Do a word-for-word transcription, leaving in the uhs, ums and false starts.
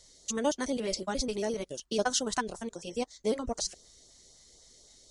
Los humanos nacen libres e iguales en dignidad y derechos, y dotados con bastante razón y conciencia, deben comportarse